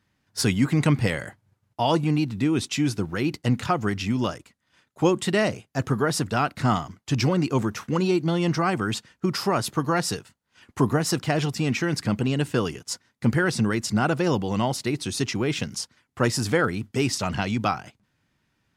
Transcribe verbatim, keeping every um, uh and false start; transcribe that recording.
so you can compare. All you need to do is choose the rate and coverage you like. Quote today at Progressive dot com to join the over twenty-eight million drivers who trust Progressive. Progressive Casualty Insurance Company and Affiliates. Comparison rates not available in all states or situations. Prices vary based on how you buy.